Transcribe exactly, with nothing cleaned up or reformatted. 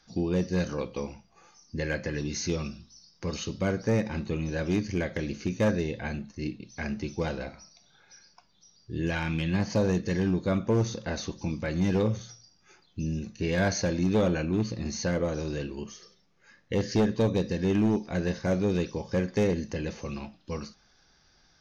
juguete roto de la televisión. Por su parte, Antonio David la califica de anti, anticuada. La amenaza de Terelu Campos a sus compañeros, que ha salido a la luz en Sábado de Luz. Es cierto que Terelu ha dejado de cogerte el teléfono. Por